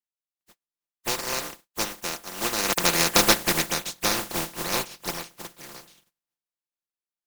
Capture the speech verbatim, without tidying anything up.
Portland compta amb una gran varietat d'activitats tant culturals com esportives.